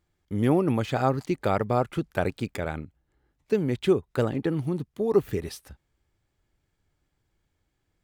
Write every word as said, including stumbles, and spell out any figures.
میون مشاورتی کارٕبار چھ ترقی کران، تہٕ مےٚ چھ کلاینٹن ہنٛد پوٗرٕ فہرست۔